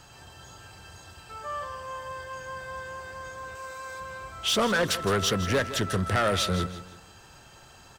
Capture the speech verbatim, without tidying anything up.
Some experts object to comparisons